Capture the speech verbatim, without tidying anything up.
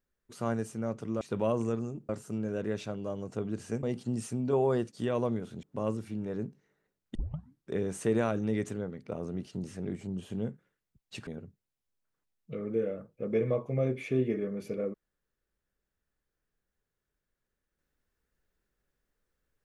sahnesini hatırlar. İşte bazılarının karşısında neler yaşandı anlatabilirsin. Ama ikincisinde o etkiyi alamıyorsun. Bazı filmlerin e, seri haline getirmemek lazım ikincisini, üçüncüsünü. Çıkmıyorum. Öyle ya. Ya benim aklıma hep bir şey geliyor mesela.